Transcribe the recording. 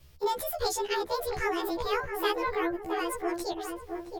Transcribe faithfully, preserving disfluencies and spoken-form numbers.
In anticipation, I advance in Paula as a pale, sad little girl with blue eyes full of tears.